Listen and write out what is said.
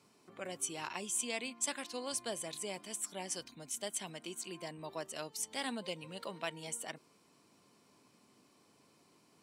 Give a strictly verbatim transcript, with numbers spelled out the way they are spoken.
კორპორაცია აისიარი საქართველოს ბაზარზე ათას ცხრაას ოთხმოცდათვრამეტი წლიდან მოღვაწეობს და რამოდენიმე კომპანიას წარმოადგენს.